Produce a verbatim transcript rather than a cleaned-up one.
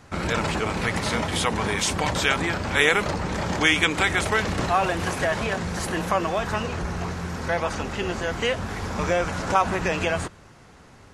Adam's going to take us into some of their spots out here. Hey, Adam, where are you going to take us, bro? Island, just out here, just in front of Waitangi. Grab us some kinners out there. We'll go over to Tapeka and get us